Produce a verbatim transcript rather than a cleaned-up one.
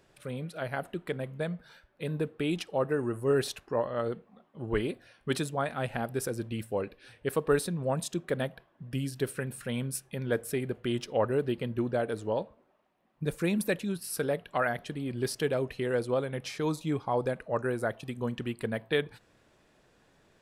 frames, I have to connect them in the page order reversed pro uh, way, which is why I have this as a default. If a person wants to connect these different frames in, let's say, the page order, they can do that as well. The frames that you select are actually listed out here as well, and it shows you how that order is actually going to be connected.